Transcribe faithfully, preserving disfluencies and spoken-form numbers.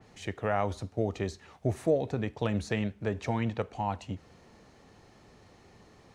She corralled supporters who fought the claim, saying they joined the party